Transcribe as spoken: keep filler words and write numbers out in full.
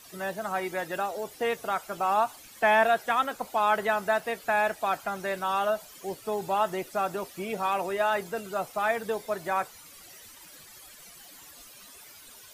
National highway ਜਿਹੜਾ ਉੱਥੇ truck ਦਾ tyre अचानक पाड़ जाता है तो टायर पाटन के नाल उस तो बाद देख सकते हो की हाल होया। इधर साइड के उपर जा